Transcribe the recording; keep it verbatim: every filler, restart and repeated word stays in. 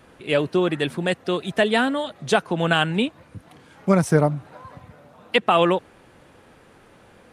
e autori del fumetto italiano Giacomo Nanni. Buonasera. E Paolo